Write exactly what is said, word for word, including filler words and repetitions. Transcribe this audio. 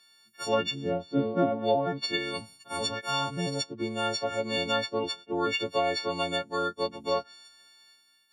Why'd you ask if we want to? I was like, oh man, this would be nice. I had me a nice little storage device on my network, blah blah blah.